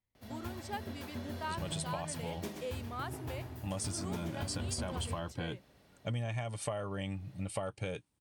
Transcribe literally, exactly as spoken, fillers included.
as much as possible, unless it's in an established fire pit. I mean, I have a fire ring in the fire pit